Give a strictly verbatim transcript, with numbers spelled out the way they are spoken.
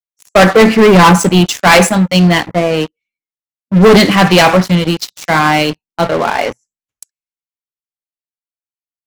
spark their curiosity, try something that they wouldn't have the opportunity to try otherwise.